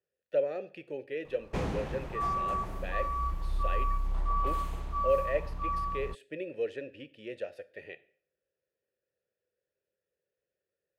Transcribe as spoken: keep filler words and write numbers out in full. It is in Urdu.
تمام ککوں کے جمپنگ ورژن کے ساتھ بیک، سائڈ، ہک اور ایکس ککس کے اسپننگ ورژن بھی کیے جا سکتے ہیں۔